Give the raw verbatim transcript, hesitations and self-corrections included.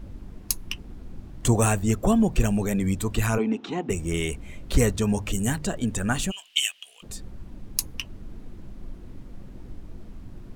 Tugathie kwamukira mugeni witu kiharo-ini kia ndege kia Jomo Kenyatta International Airport.